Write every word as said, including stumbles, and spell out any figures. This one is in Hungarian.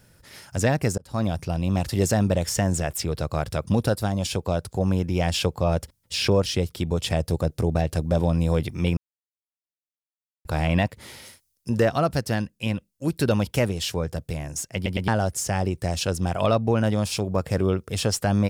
Az elkezdett hanyatlani, mert hogy az emberek szenzációt akartak, mutatványosokat, komédiásokat, sorsjegy kibocsátókat próbáltak bevonni, hogy még a helynek. De alapvetően én úgy tudom, hogy kevés volt a pénz. Egy, egy állatszállítás az már alapból nagyon sokba kerül, és aztán még